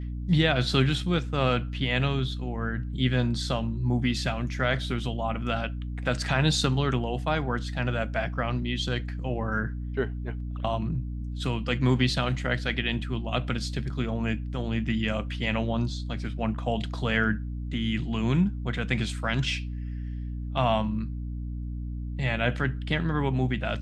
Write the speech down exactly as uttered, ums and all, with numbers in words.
Yeah, so just with uh, pianos or even some movie soundtracks, there's a lot of that that's kind of similar to lo-fi, where it's kind of that background music or sure, yeah. Um, so like movie soundtracks I get into a lot, but it's typically only only the uh, piano ones. Like there's one called Clair de Lune, which I think is French. Um, and I can't remember what movie that's